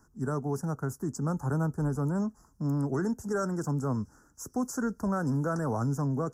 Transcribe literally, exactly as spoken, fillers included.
이라고 생각할 수도 있지만 다른 한편에서는 음, 올림픽이라는 게 점점 스포츠를 통한 인간의 완성과